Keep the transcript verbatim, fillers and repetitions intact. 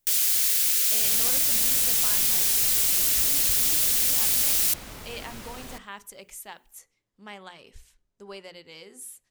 in order for me to find like peace, peace and true happiness, it, I'm going to have to accept my life the way that it is.